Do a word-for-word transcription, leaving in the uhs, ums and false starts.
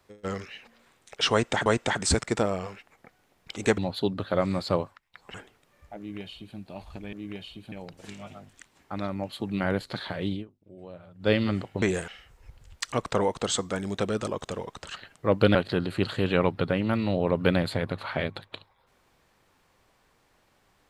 شوية تح- شوية تحديثات كده إيجابية. مبسوط بكلامنا سوا. حبيبي يا شريف، انت اخ ليا. حبيبي يا شريف، يلا حبيبي. انا مبسوط بمعرفتك حقيقي، ودايما بكون يعني أكتر وأكتر، صدقني متبادل أكتر وأكتر. ربنا يبارك اللي فيه الخير يا رب دايما، وربنا يسعدك في حياتك.